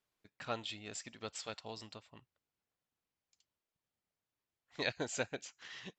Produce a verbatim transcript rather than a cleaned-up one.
Kanji, es gibt über zweitausend davon. Ja, ist halt